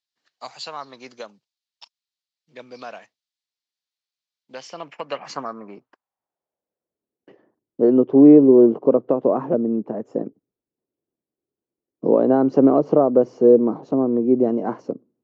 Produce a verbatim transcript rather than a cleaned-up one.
او حسام عبد المجيد جنبه جنب مرعي، بس انا بفضل حسام عبد المجيد لانه طويل والكرة بتاعته احلى من بتاعت سامي. هو اي نعم سامي اسرع بس مع حسام عبد المجيد يعني احسن.